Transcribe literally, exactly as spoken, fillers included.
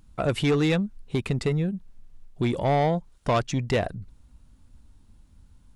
of helium," he continued. "We all thought you dead."